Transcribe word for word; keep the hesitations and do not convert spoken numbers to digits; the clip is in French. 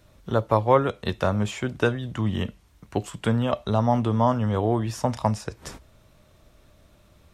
La parole est à Monsieur David Douillet, pour soutenir l'amendement numéro huit cent trente-sept.